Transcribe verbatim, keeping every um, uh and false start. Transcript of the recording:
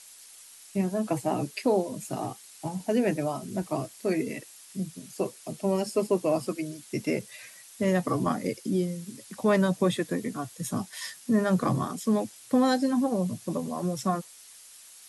いや、なんかさ、今日さ、あ、初めては、なんかトイレ、うんそう、友達と外遊びに行ってて、で、なんかまあ、え、家、公園の公衆トイレがあってさ、で、なんかまあ、その友達の方の子供はもうさん